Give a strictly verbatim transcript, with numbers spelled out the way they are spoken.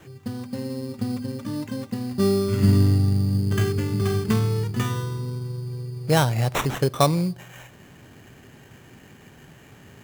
Ja, herzlich willkommen